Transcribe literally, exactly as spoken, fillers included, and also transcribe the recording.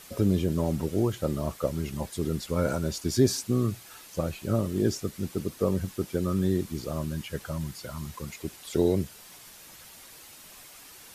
hatte mich enorm beruhigt. Danach kam ich noch zu den zwei Anästhesisten. Sag ich, ja, wie ist das mit der Betäubung? Ich habe das ja noch nie. Die sagen, Mensch, hier kam uns ja eine Konstruktion.